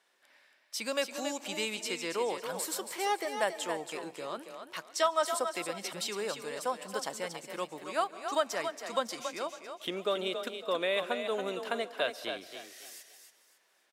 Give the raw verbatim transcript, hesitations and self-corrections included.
지금의 구 비대위 체제로 당 수습해야 된다 쪽의 의견, 박정아 수석 대변인 잠시 후에 연결해서 좀 더 자세한 얘기 들어보고요. 두 번째, 두 번째 이슈요. 김건희 특검의 한동훈 탄핵까지.